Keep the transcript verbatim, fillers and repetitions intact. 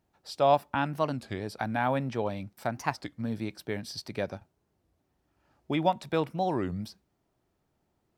Staff and volunteers are now enjoying fantastic movie experiences together. We want to build more rooms